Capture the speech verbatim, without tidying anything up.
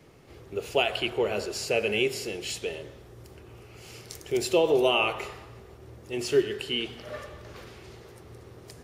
The flat key core has a seven eighths inch span. To install the lock, insert your key